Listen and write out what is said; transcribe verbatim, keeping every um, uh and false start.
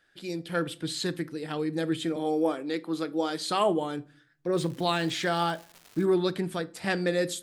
and Terp specifically, how we've never seen a hole in one. Nick was like, well, I saw one, but it was a blind shot. We were looking for like ten minutes.